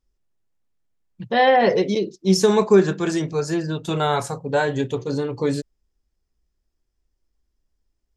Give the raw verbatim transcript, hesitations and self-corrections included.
É, e- isso é uma coisa, por exemplo, às vezes eu tô na faculdade, eu tô fazendo coisas